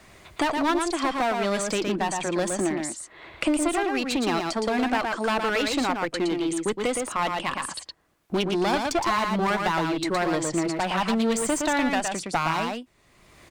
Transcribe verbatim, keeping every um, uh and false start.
that wants to help our real estate investor listeners, consider reaching out to learn about collaboration opportunities with this podcast. We'd love to add more value to our listeners by having you assist our investors buy,